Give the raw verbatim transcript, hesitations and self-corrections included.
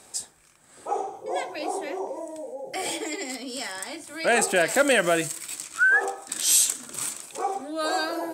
Is that Racetrack? Yeah, it's Racetrack. Racetrack, come here, buddy.